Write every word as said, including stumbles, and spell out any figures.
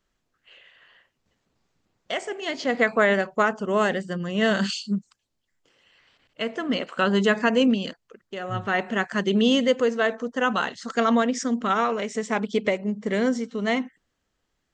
Essa minha tia que acorda quatro horas da manhã é também, é por causa de academia, porque ela vai para academia e depois vai para o trabalho. Só que ela mora em São Paulo, aí você sabe que pega um trânsito, né?